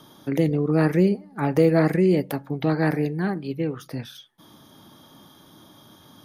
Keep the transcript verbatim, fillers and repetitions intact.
Alde neurgarri, aldegarri eta puntuagarriena, nire ustez.